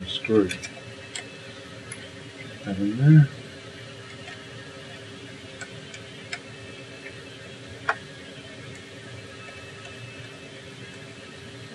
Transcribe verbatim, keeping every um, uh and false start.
screw. That in there.